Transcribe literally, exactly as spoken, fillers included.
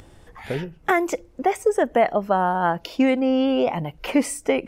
Pleasure. And this is a bit of a Q and A, an acoustic